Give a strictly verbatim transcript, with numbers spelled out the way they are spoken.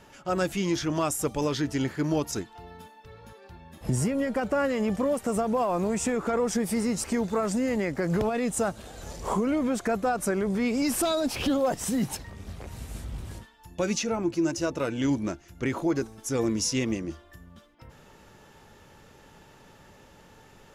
А на финише масса положительных эмоций. Зимнее катание не просто забава, но еще и хорошие физические упражнения. Как говорится, любишь кататься, люби и саночки возить. По вечерам у кинотеатра людно, приходят целыми семьями.